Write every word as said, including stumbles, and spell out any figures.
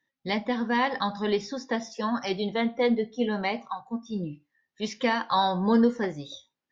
L'intervalle entre les sous-stations est d'une vingtaine de kilomètres en continu, jusqu'à en monophasé.